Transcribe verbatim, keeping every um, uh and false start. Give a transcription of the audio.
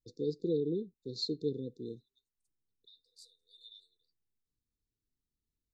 ¿Puedes creerlo? Fue súper rápido.